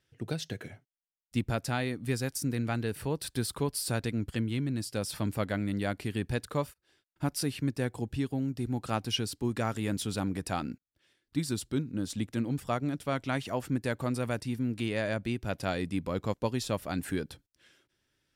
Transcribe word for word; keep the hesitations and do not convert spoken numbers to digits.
Lukas Stöckel. Die Partei Wir setzen den Wandel fort des kurzzeitigen Premierministers vom vergangenen Jahr Kirill Petkov hat sich mit der Gruppierung Demokratisches Bulgarien zusammengetan. Dieses Bündnis liegt in Umfragen etwa gleich auf mit der konservativen G R R B-Partei, die Boyko Borissow anführt.